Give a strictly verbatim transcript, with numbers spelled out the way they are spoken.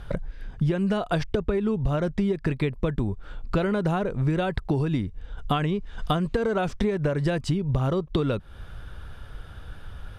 यंदा अष्टपैलू भारतीय क्रिकेटपटू, कर्णधार विराट कोहली आणि आंतरराष्ट्रीय दर्जाची भारोत्तोलक